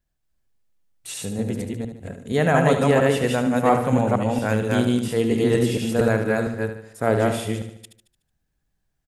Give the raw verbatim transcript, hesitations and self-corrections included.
İşte ne bileyim. Yine ama diğer şeyden farkım olmuş. Yani bir şeyle iletişimdeler de sadece